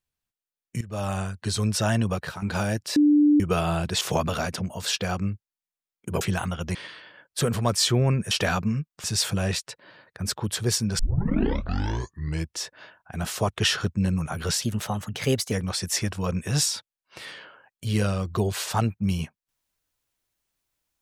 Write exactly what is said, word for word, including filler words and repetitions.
über Gesundsein, über Krankheit, über das Vorbereitung aufs Sterben, über viele andere Dinge. Zur Information, Sterben, es ist vielleicht ganz gut zu wissen, dass mit einer fortgeschrittenen und aggressiven Form von Krebs diagnostiziert worden ist. Ihr GoFundMe